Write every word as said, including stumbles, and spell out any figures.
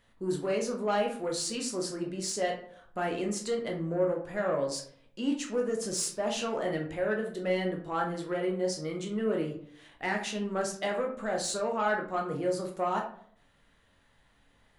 whose ways of life were ceaselessly beset by instant and mortal perils, each with its especial and imperative demand upon his readiness and ingenuity, action must ever press so hard upon the heels of thought